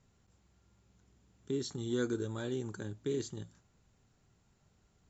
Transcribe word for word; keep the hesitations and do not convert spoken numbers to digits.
песня ягода малинка песня